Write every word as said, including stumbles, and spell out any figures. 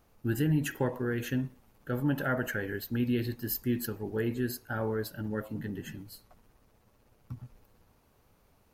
Within each corporation, government arbitrators mediated disputes over wages, hours, and working conditions.